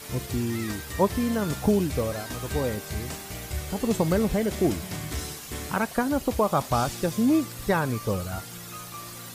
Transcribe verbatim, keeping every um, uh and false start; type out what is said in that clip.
ότι ό,τι είναι cool τώρα, να το πω έτσι, κάποτε στο μέλλον θα είναι cool. Άρα κάνε αυτό που αγαπάς και ας μην πιάνει τώρα.